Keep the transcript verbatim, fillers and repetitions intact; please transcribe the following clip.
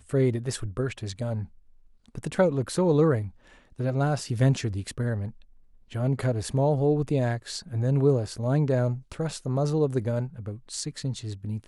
afraid that this would burst his gun. But the trout looked so alluring that at last he ventured the experiment. John cut a small hole with the axe, and then Willis, lying down, thrust the muzzle of the gun about six inches beneath